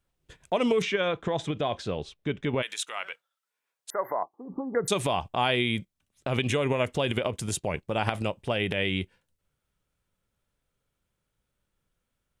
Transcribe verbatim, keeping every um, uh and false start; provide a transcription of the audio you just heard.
Onimusha crossed with Dark Souls. Good, good way to describe it. So far. Pretty good so far. I have enjoyed what I've played of it up to this point, but I have not played a